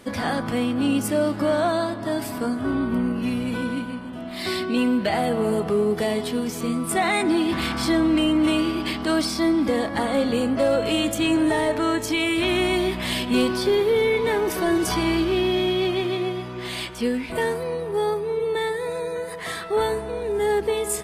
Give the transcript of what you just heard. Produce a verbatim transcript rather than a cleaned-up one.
他陪你走过的风雨，明白我不该出现在你生命里，多深的爱恋都已经来不及，也只能放弃。就让我们忘了彼此。